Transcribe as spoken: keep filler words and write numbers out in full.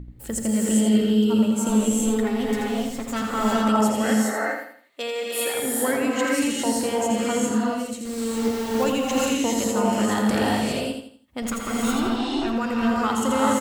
if it's going to be amazing, right? That's not how things work. It's where you choose to focus and how you to what you choose to focus on for that day. And so for me, I want to be positive